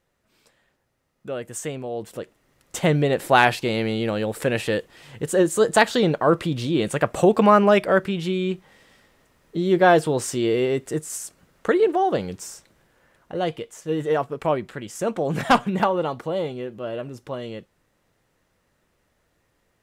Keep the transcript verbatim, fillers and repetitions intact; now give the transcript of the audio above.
the, like the same old like ten minute flash game, and you know you'll finish it. It's it's it's actually an R P G. It's like a Pokemon like R P G. You guys will see it. It's pretty involving. It's I like it. It's, it's probably pretty simple now now that I'm playing it, but I'm just playing it